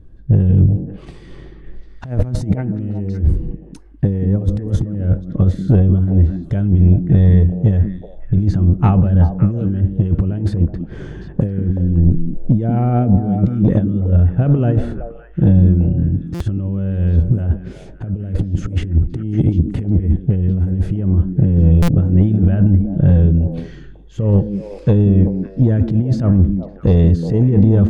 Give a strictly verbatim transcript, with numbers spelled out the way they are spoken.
Øh, jeg er faktisk i gang med, øh, jeg også, det var også noget, jeg også, øh, hvad han gerne ville, øh, ja, ligesom arbejde videre med øh, på lang sigt. Øh, jeg blev en del af noget, der hedder Herbalife. Øh, så noget af uh, Herbalife Nutrition, det er et kæmpe øh, hvad han er firma, øh, hvad han er i hele verden. Øh, så øh, jeg kan ligesom øh, sælge de her